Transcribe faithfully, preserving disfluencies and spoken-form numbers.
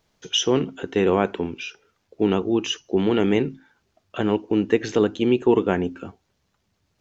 Són heteroàtoms, coneguts comunament en el context de la química orgànica.